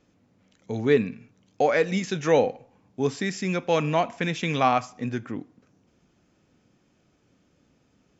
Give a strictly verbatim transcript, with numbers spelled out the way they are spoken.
a win, or at least a draw, will see Singapore not finishing last in the group